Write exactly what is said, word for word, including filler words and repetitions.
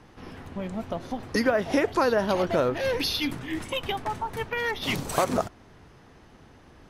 Wait, what the fuck? You got hit by the helicopter. Parachute! He killed my fucking parachute! I'm not.